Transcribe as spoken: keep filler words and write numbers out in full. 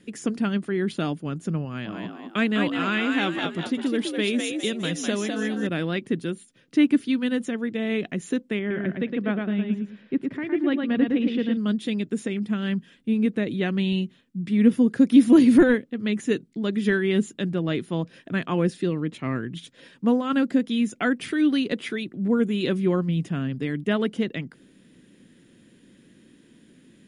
Take some time for yourself once in a while. I know I, know, I have, have a particular, a particular space, space in my sewing room that I like to just take a few minutes every day. I sit there, I, I think, think about, about things. things. It's, it's kind, kind of like, like meditation, meditation and munching at the same time. You can get that yummy, beautiful cookie flavor. It makes it luxurious and delightful, and I always feel recharged. Milano cookies are truly a treat worthy of your me time. They are delicate and